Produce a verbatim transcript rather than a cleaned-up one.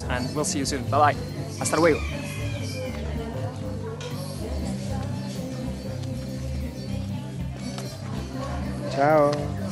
and we'll see you soon. Bye bye. Hasta luego. Ciao.